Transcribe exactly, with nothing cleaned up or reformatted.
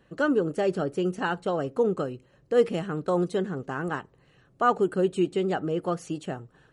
金融制裁政策作為工具，對其行動進行打壓，包括拒絕進入美國市場，